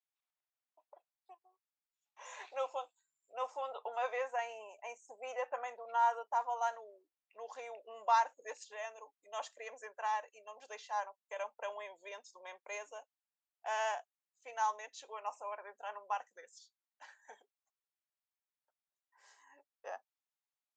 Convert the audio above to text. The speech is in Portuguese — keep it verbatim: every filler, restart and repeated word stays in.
No fundo, no fundo uma vez em, em Sevilha, também do nada, estava lá no, no Rio um barco desse género e nós queríamos entrar e não nos deixaram, porque eram para um evento de uma empresa. Uh, finalmente chegou a nossa hora de entrar num barco desses. Yeah.